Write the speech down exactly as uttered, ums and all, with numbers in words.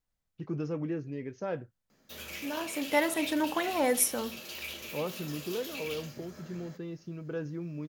Pico das Agulhas Negras, sabe? Nossa, interessante, eu não conheço. Nossa, muito legal. É um ponto de montanha assim no Brasil muito